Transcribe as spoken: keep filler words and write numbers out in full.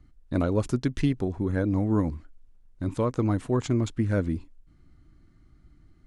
and I left it to people who had no room, and thought that my fortune must be heavy.